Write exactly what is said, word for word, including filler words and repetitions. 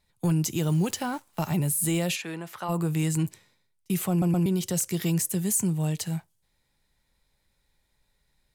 Und ihre Mutter war eine sehr schöne Frau gewesen, die von mir nicht das Geringste wissen wollte.